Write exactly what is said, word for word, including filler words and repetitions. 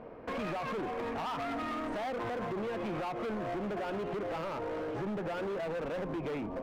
गाफिल सैर कर दुनिया की गाफिल जिंदगानी फिर कहाँ, जिंदगानी अगर रह भी गई